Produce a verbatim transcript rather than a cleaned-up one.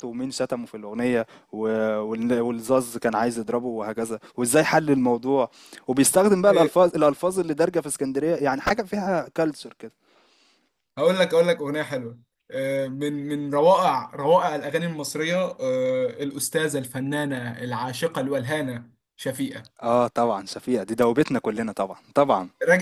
ومين شتمه في الاغنيه والزاز كان عايز يضربه وهكذا، وازاي حل الموضوع، وبيستخدم بقى الالفاظ الالفاظ اللي دارجه في اسكندريه، يعني حاجه فيها كالتشر كده. هقول لك اقول لك اغنيه حلوه من من روائع روائع الاغاني المصريه، الاستاذه الفنانه العاشقه الولهانه شفيقه. اه طبعا شفيقه دي دوبتنا كلنا، طبعا طبعا.